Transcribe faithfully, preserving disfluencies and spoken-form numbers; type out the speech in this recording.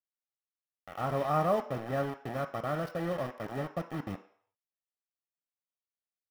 Araw-araw kanyang pinaparanas sa iyo ang kanyang pag-ibig.